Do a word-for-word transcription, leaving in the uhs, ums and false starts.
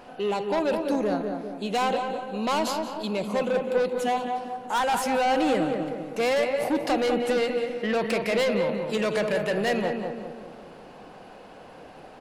la cobertura y dar más y mejor respuesta a la ciudadanía, que es justamente lo que queremos y lo que pretendemos.